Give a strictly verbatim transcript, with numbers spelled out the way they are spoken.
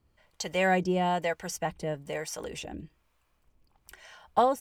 to their idea, their perspective, their solution. Also,